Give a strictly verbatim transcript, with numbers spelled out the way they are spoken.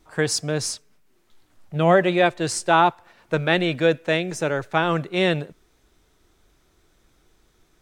Christmas, nor do you have to stop the many good things that are found in